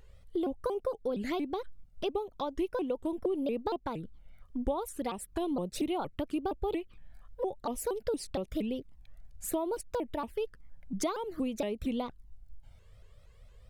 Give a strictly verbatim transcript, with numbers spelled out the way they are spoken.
ଲୋକଙ୍କୁ ଓହ୍ଲାଇବା ଏବଂ ଅଧିକ ଲୋକଙ୍କୁ ନେବା ପାଇଁ ବସ୍ ରାସ୍ତା ମଝିରେ ଅଟକିବା ପରେ ମୁଁ ଅସନ୍ତୁଷ୍ଟ ଥିଲି। ସମସ୍ତ ଟ୍ରାଫିକ୍ ଜାମ୍ ହୋଇଯାଇଥିଲା।